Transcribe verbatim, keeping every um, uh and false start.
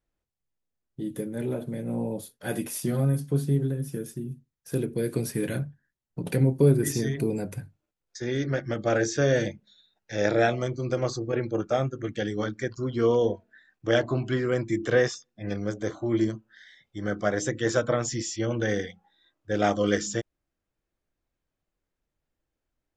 y tener las menos adicciones posibles y así se le puede considerar. ¿O qué me puedes Sí, decir sí, tú, Nata? sí, me, me parece eh, realmente un tema súper importante porque al igual que tú, yo voy a cumplir veintitrés en el mes de julio y me parece que esa transición de, de la adolescencia